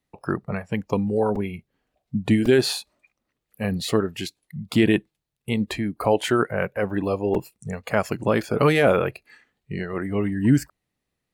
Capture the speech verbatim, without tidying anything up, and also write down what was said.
group. And I think the more we do this and sort of just get it into culture at every level of, you know, Catholic life, that, oh yeah, like you go to, you go to your youth